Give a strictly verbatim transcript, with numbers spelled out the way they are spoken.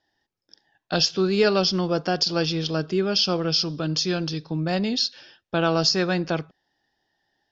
Estudia les novetats legislatives sobre subvencions i convenis per a la seva interpretació.